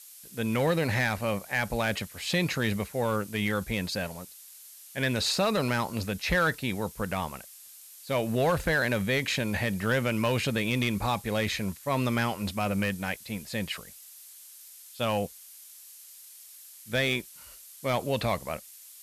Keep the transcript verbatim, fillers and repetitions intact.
the northern half of Appalachia for centuries before the European settlements. And in the southern mountains, the Cherokee were predominant. So warfare and eviction had driven most of the Indian population from the mountains by the mid-nineteenth century. So they, well, we'll talk about it.